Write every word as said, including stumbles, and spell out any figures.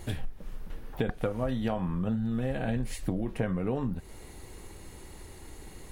Dette var jammen med en stor temmelond.